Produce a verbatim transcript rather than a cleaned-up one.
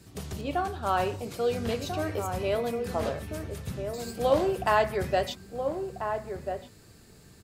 Heat on high until your mixture is pale in color. Slowly add your veg. Slowly add your veg.